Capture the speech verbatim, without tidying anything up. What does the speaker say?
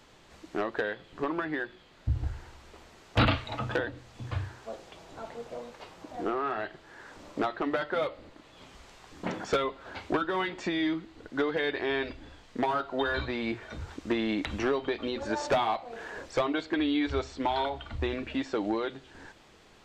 Okay, put them right here. Okay. All right. Now come back up. So we're going to go ahead and mark where the the drill bit needs to stop. So I'm just going to use a small thin piece of wood